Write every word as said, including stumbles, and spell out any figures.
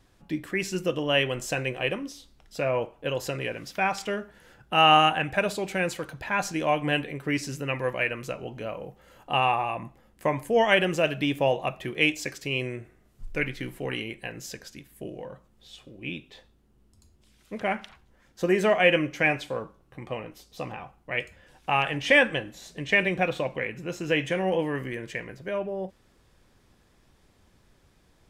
decreases the delay when sending items. So it'll send the items faster. Uh, and pedestal transfer capacity augment increases the number of items that will go. Um, from four items at a default up to eight, sixteen, thirty-two, forty-eight, and sixty-four. Sweet. Okay. So these are item transfer components somehow, right? Uh, enchantments, enchanting pedestal upgrades. This is a general overview of enchantments available.